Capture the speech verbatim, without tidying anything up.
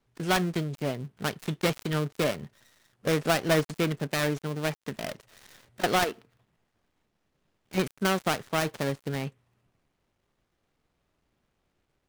London gin, like traditional gin, with like loads of juniper berries and all the rest of it. But like, it smells like fly killers to me.